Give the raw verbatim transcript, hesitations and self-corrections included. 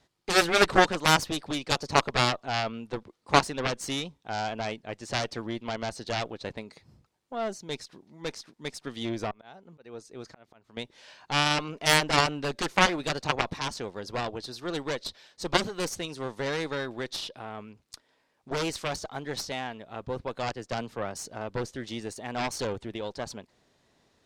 It was really cool because last week we got to talk about um, the crossing the Red Sea, uh, and I, I decided to read my message out, which I think was mixed mixed mixed reviews on that, but it was it was kind of fun for me. Um, and on the Good Friday we got to talk about Passover as well, which was really rich. So both of those things were very very rich um, ways for us to understand uh, both what God has done for us, uh, both through Jesus and also through the Old Testament.